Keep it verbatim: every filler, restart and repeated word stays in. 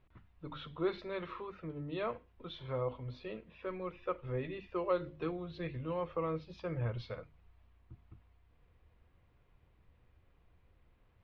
Deg useggas n alef u tmenmiya u sebεa u xemsin, tamurt taqbaylit tuɣal ddaw uzaglu afransis amhersan.